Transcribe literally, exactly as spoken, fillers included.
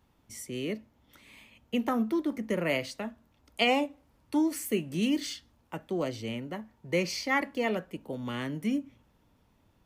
ser. Então, tudo o que te resta é tu seguires a tua agenda, deixar que ela te comande